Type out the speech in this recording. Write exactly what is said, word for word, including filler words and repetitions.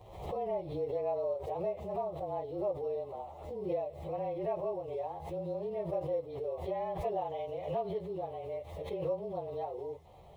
ဖွဲ့တဲ့ရွေချက်ကတော့ဒါမဲ့၂၀၁၅ရွေးကောက်ပွဲမှာသူ့ရဲ့ဒီမှာရတဲ့ဘုတ်ဝင်တွေကလုံခြုံရေးနဲ့ပတ်သက်ပြီးတော့ကျန်းဆက်လာနိုင်တဲ့အနောက်ရပြုလာနိုင်တဲ့အချိန်ကုန်မှုမှမရဘူး